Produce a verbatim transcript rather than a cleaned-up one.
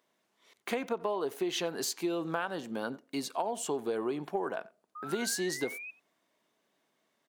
Capable, efficient, skilled management is also very important. This is the